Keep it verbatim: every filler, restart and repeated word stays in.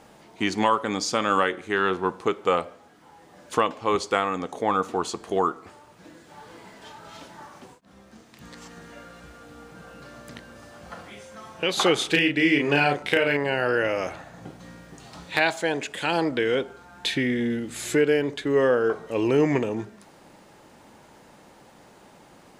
He's marking the center right here as we're put the front post down in the corner for support. S S T D now cutting our uh, half inch conduit to fit into our aluminum.